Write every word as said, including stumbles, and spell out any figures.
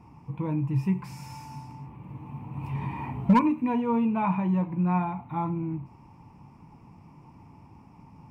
twenty-six. Ngunit ngayon nahayag na ang